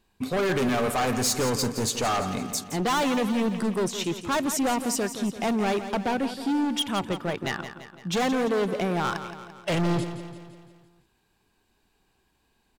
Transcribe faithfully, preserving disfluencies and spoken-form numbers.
employer to know if I had the skills that this job needs. And I interviewed Google's Chief Privacy Officer, Keith Enright, about a huge topic right now, generative A I. Any